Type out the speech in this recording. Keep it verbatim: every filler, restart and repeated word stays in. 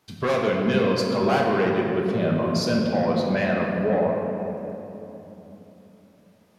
His brother Nils collaborated with him on Centaur's Man of War.